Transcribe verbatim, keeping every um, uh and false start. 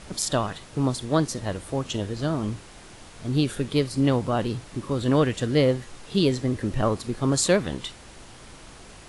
upstart who must once have had a fortune of his own, and he forgives nobody, because in order to live, he has been compelled to become a servant.